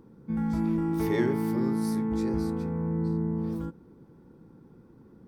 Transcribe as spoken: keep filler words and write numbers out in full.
fearful suggestions.